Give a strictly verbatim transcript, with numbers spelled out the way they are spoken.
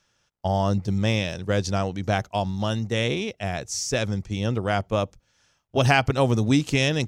on demand. Reg and I will be back on Monday at seven p.m. to wrap up what happened over the weekend,